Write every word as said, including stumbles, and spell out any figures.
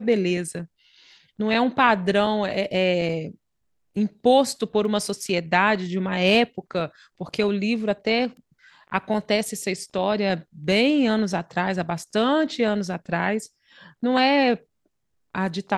beleza. Não é um padrão é, é, imposto por uma sociedade de uma época, porque o livro até acontece essa história bem anos atrás, há bastante anos atrás. Não é a ditadura